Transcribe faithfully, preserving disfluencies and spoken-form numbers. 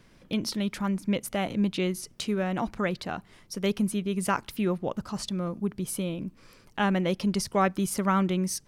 instantly transmits their images to an operator, so they can see the exact view of what the customer would be seeing. Um, and they can describe these surroundings